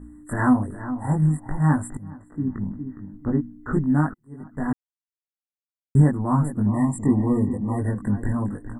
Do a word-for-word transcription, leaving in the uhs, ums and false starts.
valley had his past in keeping, but it could not give it back. He had lost the master word that might have compelled it.